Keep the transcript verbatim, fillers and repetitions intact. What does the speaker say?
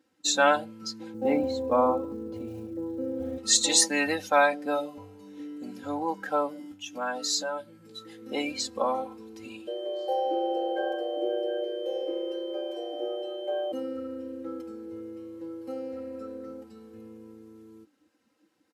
son's baseball team. It's just that if I go, then who will coach my son's baseball team?